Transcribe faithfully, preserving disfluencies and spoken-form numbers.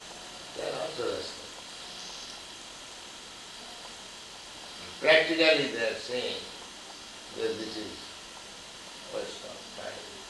They are also resting. Practically they are saying that this is Vaishnava.